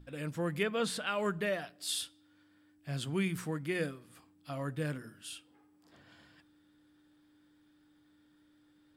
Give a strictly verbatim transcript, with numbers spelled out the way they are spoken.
and forgive us our debts as we forgive our debtors.